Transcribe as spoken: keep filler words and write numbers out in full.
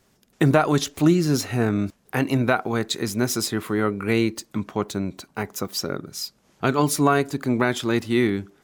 in that which pleases Him and in that which is necessary for your great, important acts of service. I'd also like to congratulate you